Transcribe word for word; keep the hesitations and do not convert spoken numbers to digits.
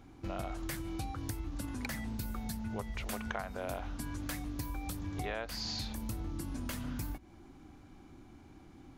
uh, what what kind of yes.